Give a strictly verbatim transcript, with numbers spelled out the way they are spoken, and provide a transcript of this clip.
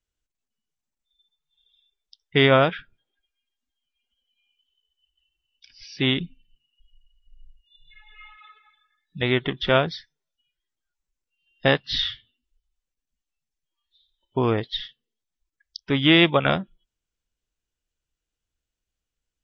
here C negative charge, H OH। तो ये बना